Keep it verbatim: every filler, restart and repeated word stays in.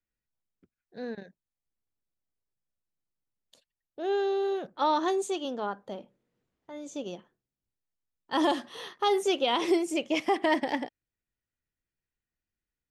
응. 음, 어, 한식인 것 같아. 한식이야. 한식이야, 한식이야.